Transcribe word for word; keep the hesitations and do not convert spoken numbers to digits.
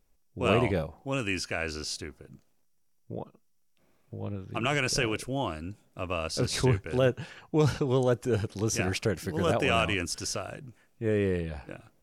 Well, way to go. One of these guys is stupid. One, one of these I'm not going to say which one of us okay, is stupid. Let, we'll, we'll let the listeners yeah, try to figure we'll that one out. We'll let the audience out. decide. Yeah, yeah, yeah. Yeah.